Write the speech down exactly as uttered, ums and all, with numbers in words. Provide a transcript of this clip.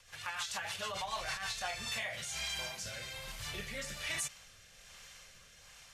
Hashtag kill them all or hashtag who cares? Oh, I'm sorry. It appears the pits